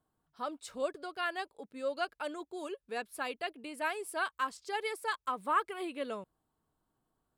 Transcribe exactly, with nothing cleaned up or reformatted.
हम छोट दोकानक उपयोगक अनुकूल वेबसाइटक डिजाइनसँ आश्चर्यसँ अवाक रहि गेलहुँ।